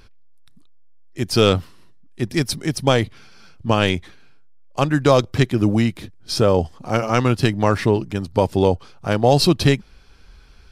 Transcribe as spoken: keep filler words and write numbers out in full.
it's a it, it's it's my my underdog pick of the week. So I, I'm going to take Marshall against Buffalo. I am also taking